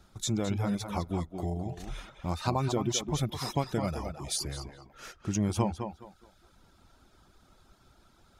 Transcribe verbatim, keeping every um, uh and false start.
확진자를 향해서 가고 있고 어, 사망자도 십 퍼센트 후반대가 나오고 있어요. 그 중에서